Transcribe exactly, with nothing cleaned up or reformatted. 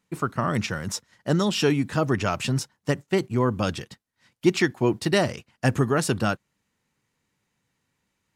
for car insurance, and they'll show you coverage options that fit your budget. Get your quote today at Progressive dot com.